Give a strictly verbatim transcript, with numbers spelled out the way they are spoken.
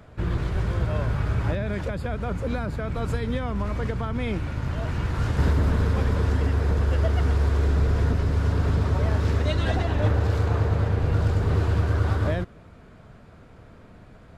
Ayan, nagka-shoutout sila. Shoutout sa inyo mga taga-Pami. Ayan.